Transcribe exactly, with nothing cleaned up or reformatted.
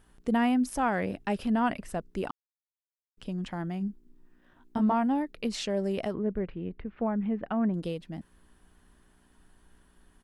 Then I am sorry, I cannot accept the honor, King Charming. A monarch is surely at liberty to form his own engagement.